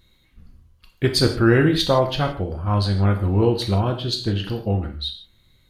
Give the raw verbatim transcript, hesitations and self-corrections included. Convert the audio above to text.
It's a Prairie-style chapel housing one of the world's largest digital organs.